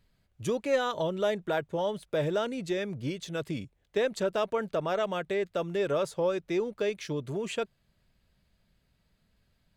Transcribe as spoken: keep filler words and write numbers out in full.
જો કે આ ઓનલાઇન પ્લેટફોર્મ્સ પહેલાંની જેમ ગીચ નથી, તેમ છતાં પણ તમારા માટે તમને રસ હોય તેવું કંઈક શોધવું શક